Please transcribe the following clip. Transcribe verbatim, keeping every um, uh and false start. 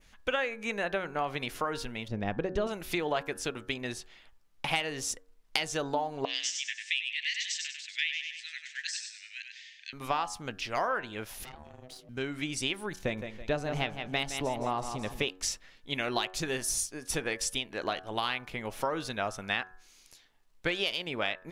But I, again, I don't know of any Frozen memes in that, but it doesn't feel like it's sort of been as, had as, as a long-lasting thing. And that's just an observation, it's not a criticism of it. The vast majority of films, movies, everything doesn't have mass long-lasting effects, you know, like to this, to the extent that like The Lion King or Frozen does and that. But yeah, anyway.